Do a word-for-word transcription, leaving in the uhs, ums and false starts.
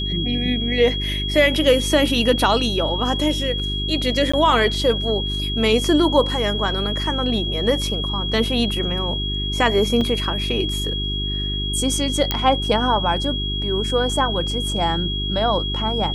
虽然这个算是一个找理由吧，但是一直就是望而却步。每一次路过攀岩馆都能看到里面的情况，但是一直没有下决心去尝试一次。其实这还挺好玩，就比如说像我之前没有攀岩